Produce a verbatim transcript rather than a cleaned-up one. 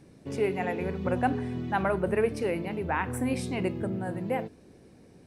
വെച്ച് കഴിഞ്ഞാൽ അല്ലെങ്കിൽ ഒരു മൃഗം നമ്മളെ ഉപദ്രവിച്ചു കഴിഞ്ഞാൽ ഈ വാക്സിനേഷൻ എടുക്കുന്നതിൻ്റെ